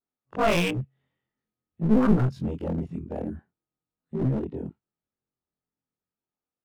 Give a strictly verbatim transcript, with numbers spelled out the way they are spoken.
plane. And the nuts make everything better. They really do.